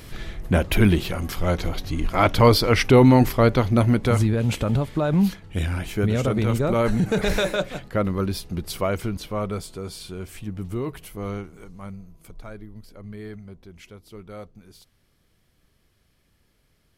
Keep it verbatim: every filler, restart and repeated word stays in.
Natürlich am Freitag die Rathauserstürmung, Freitagnachmittag. Sie werden standhaft bleiben? Ja, ich werde Mehr standhaft bleiben. Karnevalisten bezweifeln zwar, dass das äh, viel bewirkt, weil äh, meine Verteidigungsarmee mit den Stadtsoldaten ist